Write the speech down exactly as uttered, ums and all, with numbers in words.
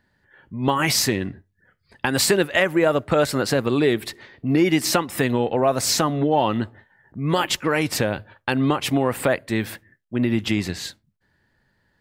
My sin and the sin of every other person that's ever lived needed something, or, or rather someone, much greater and much more effective. We needed Jesus.